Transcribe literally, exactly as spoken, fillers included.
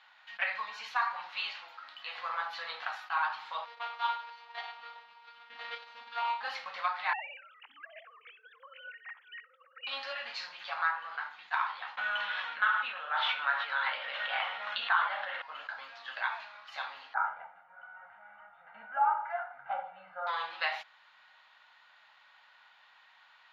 Perché come si sa con Facebook le informazioni tra stati, foto, si poteva creare. Il genitore ha deciso di chiamarlo Nappi Italia. Nappi ve lo lascio immaginare perché Italia per il collocamento geografico, siamo in Italia. Il blog è diviso in diversi